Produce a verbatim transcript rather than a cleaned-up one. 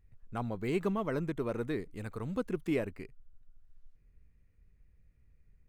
நாம வேகமா வளர்ந்துட்டு வர்றது எனக்கு ரொம்ப திருப்தியா இருக்கு.